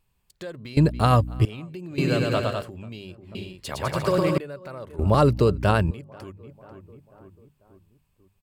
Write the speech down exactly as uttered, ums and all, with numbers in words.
Mister been ఆ painting మీదంతా తుమ్మి, చెమటతో నిండిన తన రుమాలుతో దాన్ని తుడిచాడు.